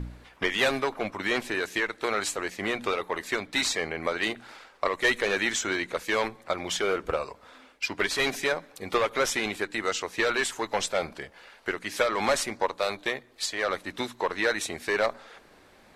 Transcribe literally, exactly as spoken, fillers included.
mediando con prudencia y acierto en el establecimiento de la colección Thyssen en Madrid, a lo que hay que añadir su dedicación al Museo del Prado. Su presencia en toda clase de iniciativas sociales fue constante, pero quizá lo más importante sea la actitud cordial y sincera